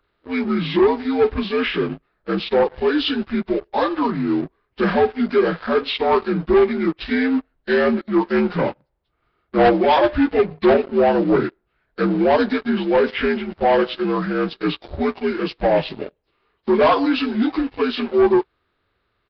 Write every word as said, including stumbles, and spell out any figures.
We reserve you a position and start placing people under you to help you get a head start in building your team and your income. Now, a lot of people don't want to wait and want to get these life-changing products in their hands as quickly as possible. For that reason, you can place an order